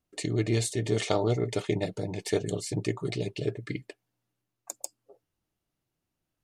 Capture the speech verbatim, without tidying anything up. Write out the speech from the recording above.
Ti wedi astudio llawer o drychinebau naturiol sy'n digwydd ledled y byd.